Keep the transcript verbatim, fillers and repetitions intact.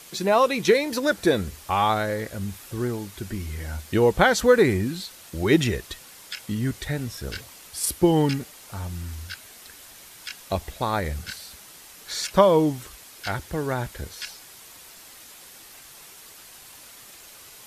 Personality James Lipton. I am thrilled to be here. Your password is widget. Utensil. Spoon. Um. Appliance. Stove. Apparatus.